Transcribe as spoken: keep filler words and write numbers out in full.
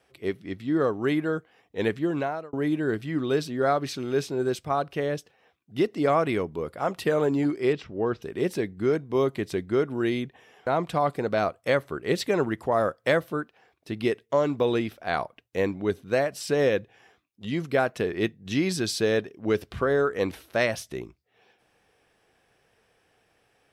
If if you're a reader, and if you're not a reader, if you listen, you're obviously listening to this podcast, get the audio book. I'm telling you, it's worth it. It's a good book. It's a good read. I'm talking about effort. It's going to require effort to get unbelief out. And with that said, you've got to, it. Jesus said, with prayer and fasting.